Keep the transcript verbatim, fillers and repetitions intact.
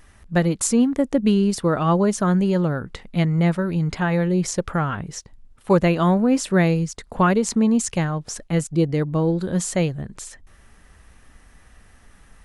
But it seemed that the bees were always on the alert and never entirely surprised, for they always raised quite as many scalps as did their bold assailants.